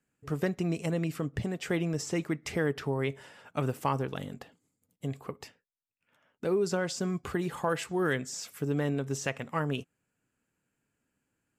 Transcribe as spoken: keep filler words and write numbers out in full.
preventing the enemy from penetrating the sacred territory of the fatherland. End quote. Those are some pretty harsh words for the men of the Second Army.